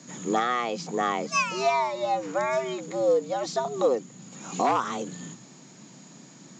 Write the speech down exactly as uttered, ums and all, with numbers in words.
Nice, nice. Yeah, yeah, very good. You're so good. Oh, I